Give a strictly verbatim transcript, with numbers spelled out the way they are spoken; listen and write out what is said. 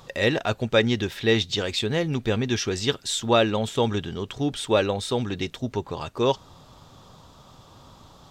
Elle, accompagnée de flèches directionnelles, nous permet de choisir soit l'ensemble de nos troupes, soit l'ensemble des troupes au corps à corps.